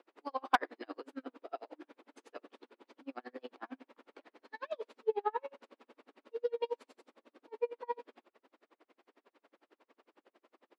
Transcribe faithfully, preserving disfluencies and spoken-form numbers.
little hard nose in the bow. So cute. You want to lay down? Hi, sweetheart. Did you miss everybody?